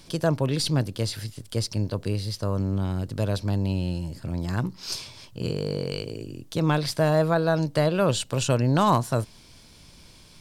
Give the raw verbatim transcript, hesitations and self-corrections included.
και ήταν πολύ σημαντικές οι φοιτητικές κινητοποιήσεις τον, την περασμένη χρονιά ε, και μάλιστα έβαλαν τέλος προσωρινό θα...